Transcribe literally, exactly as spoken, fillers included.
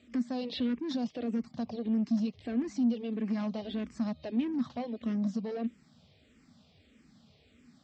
Күн сайын шығатын жастар азаттықта клубының кезекті саны сендермен бірге алдағы жарты сағатта мен Мақпал Мұқанқызы болам.